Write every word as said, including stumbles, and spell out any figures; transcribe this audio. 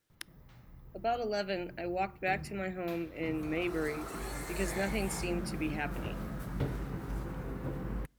About eleven, I walked back to my home in Maybury because nothing seemed to be happening.